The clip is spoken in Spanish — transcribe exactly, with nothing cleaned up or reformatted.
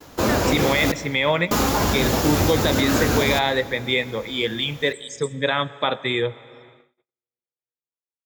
Simeone, Simeone, que el fútbol también se juega defendiendo y el Inter hizo un gran partido.